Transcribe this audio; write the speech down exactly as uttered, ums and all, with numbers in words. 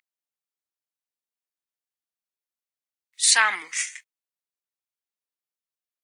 Samúð.